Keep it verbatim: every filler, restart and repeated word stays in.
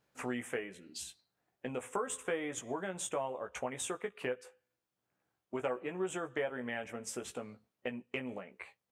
three phases. In the first phase, we're going to install our twenty circuit kit with our in-reserve battery management system and InLink.